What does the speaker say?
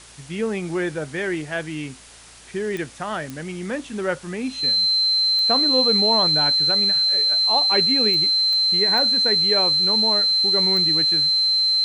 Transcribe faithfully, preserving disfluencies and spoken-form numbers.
dealing with a very heavy period of time. I mean, you mentioned the Reformation. Tell me a little bit more on that, because I mean, ideally, he, he has this idea of no more fuga mundi, which is